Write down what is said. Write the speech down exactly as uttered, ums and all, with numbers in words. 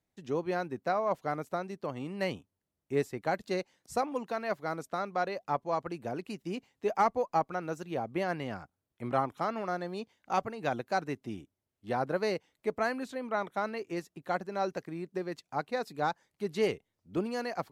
ਜੋ ਬਿਆਨ ਦਿੱਤਾ ਉਹ ਅਫਗਾਨਿਸਤਾਨ ਦੀ ਤੋਹੀਨ ਨਹੀਂ। ਇਸ ਇਕੱਠ 'ਚ ਸਭ ਮੁਲਕਾਂ ਨੇ ਅਫਗਾਨਿਸਤਾਨ ਬਾਰੇ ਆਪੋ ਆਪਣੀ ਗੱਲ ਕੀਤੀ ਤੇ ਆਪੋ ਆਪਣਾ ਨਜ਼ਰੀਆ ਬਿਆਨਿਆ। ਇਮਰਾਨ ਖਾਨ ਹੋਣਾ ਨੇ ਵੀ ਆਪਣੀ ਗੱਲ ਕਰ ਦਿੱਤੀ। ਯਾਦ ਰਵੇ ਕਿ ਪ੍ਰਾਈਮ ਮਿਨਿਸਟਰ ਇਮਰਾਨ ਖਾਨ ਨੇ ਇਸ ਇਕੱਠ ਦੇ ਨਾਲ ਤਕਰੀਰ ਦੇ ਵਿੱਚ ਆਖਿਆ ਸੀਗਾ ਕਿ ਜੇ ਦੁਨੀਆ ਨੇ